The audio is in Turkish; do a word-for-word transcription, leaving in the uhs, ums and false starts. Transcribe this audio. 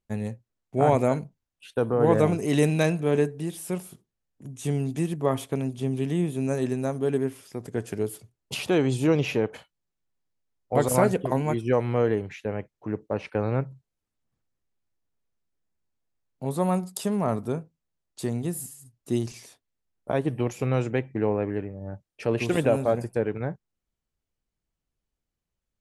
Yani bu Aynen. adam İşte bu böyle adamın yani. elinden böyle bir sırf cim bir başkanın cimriliği yüzünden elinden böyle bir fırsatı kaçırıyorsun. İşte vizyon işi hep. O Bak sadece zamanki almak vizyon böyleymiş demek kulüp başkanının. o zaman kim vardı? Cengiz değil. Belki Dursun Özbek bile olabilir yine ya. Çalıştı mı Dursun daha Özbek. Fatih Terim'le?